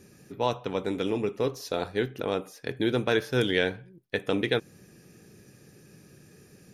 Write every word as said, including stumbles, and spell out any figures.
vaatavad endale numbrit otsa ja ütlevad, et nüüd on päris selge, et on pigem